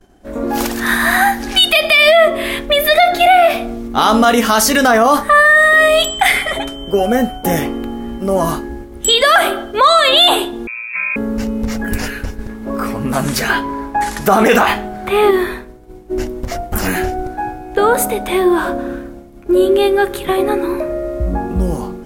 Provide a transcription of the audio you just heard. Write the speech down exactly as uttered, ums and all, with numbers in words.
見てて、水がきれい。あんまり走るなよ。はーい。ごめんってのは。ひどい、もういい。こんなんじゃダメだ。テウ、どうしてテウは人間が嫌いなの？の